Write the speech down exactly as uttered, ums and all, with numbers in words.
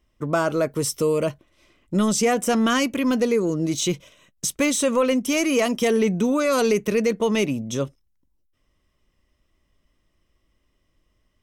rubarla a quest'ora. Non si alza mai prima delle undici, spesso e volentieri anche alle due o alle tre del pomeriggio.